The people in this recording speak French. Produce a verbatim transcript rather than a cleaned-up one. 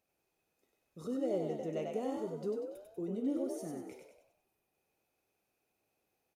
Ruelle de la Gare d'Eau au numéro cinq